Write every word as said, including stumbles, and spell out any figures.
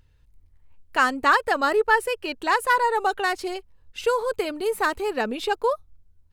કાંતા, તમારી પાસે કેટલાં સારાં રમકડાં છે. શું હું તેમની સાથે રમી શકું?